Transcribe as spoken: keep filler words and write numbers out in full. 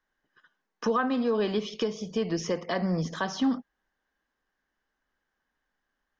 Pour améliorer l'efficacité de cette administration,